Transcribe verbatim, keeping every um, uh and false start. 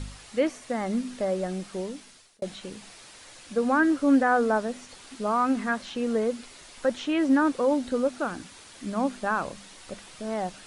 "This then, fair young fool," said she, "the one whom thou lovest, long hath she lived, but she is not old to look on, nor foul, but fair